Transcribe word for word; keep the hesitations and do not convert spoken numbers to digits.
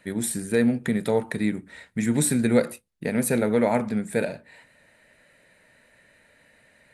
بيبص ازاي ممكن يطور كاريره، مش بيبص لدلوقتي. يعني مثلا لو جاله عرض من فرقة